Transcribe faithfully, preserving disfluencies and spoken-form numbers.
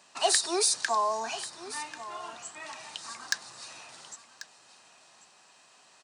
It's useful. It's useful.